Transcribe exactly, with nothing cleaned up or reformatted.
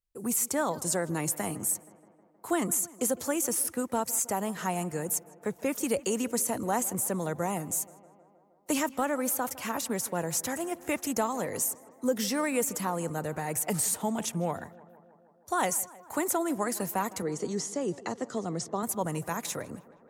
we still deserve nice things. Quince is a place to scoop up stunning high-end goods for fifty to eighty percent less than similar brands. They have buttery soft cashmere sweaters starting at fifty dollars, luxurious Italian leather bags, and so much more. Plus, Quince only works with factories that use safe, ethical, and responsible manufacturing.